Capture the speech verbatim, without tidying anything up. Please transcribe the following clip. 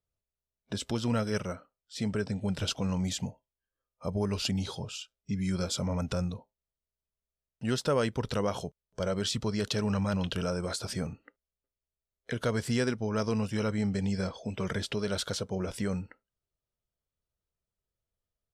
Después de una guerra, siempre te encuentras con lo mismo. Abuelos sin hijos y viudas amamantando. Yo estaba ahí por trabajo, para ver si podía echar una mano entre la devastación. El cabecilla del poblado nos dio la bienvenida junto al resto de la escasa población.